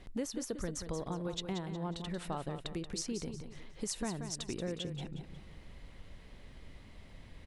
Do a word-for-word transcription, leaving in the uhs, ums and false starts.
This was the principle on which Anne wanted her father to be proceeding, his friends to be urging him.